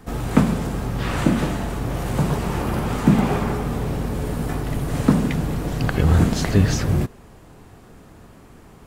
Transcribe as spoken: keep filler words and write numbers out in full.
Okay, what's this?